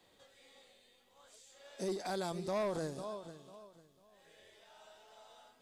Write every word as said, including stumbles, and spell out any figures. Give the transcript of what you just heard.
ای علمدار